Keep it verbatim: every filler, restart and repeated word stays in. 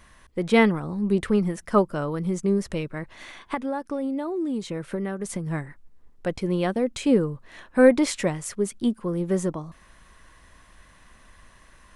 The general, between his cocoa and his newspaper, had luckily no leisure for noticing her, but to the other two, her distress was equally visible.